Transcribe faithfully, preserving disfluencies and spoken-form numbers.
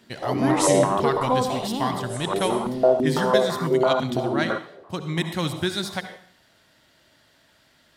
I want to talk about this week's sponsor, Midco. Is your business moving up and to the right? Put Midco's business tech...